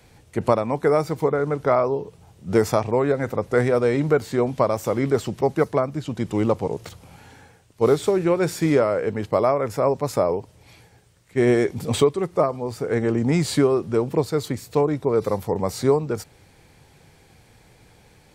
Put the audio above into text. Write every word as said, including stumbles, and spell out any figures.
que para no quedarse fuera del mercado desarrollan estrategias de inversión para salir de su propia planta y sustituirla por otra. Por eso yo decía en mis palabras el sábado pasado que nosotros estamos en el inicio de un proceso histórico de transformación del